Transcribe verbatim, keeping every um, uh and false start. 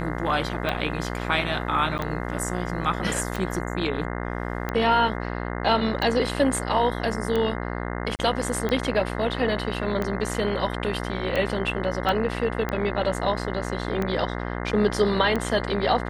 boah, ich habe ja eigentlich keine Ahnung, was soll ich denn machen, das ist viel zu viel. Ja, ähm, also ich finde es auch, also so, ich glaube, es ist ein richtiger Vorteil natürlich, wenn man so ein bisschen auch durch die Eltern schon da so rangeführt wird. Bei mir war das auch so, dass ich irgendwie auch schon mit so einem Mindset irgendwie aufgewachsen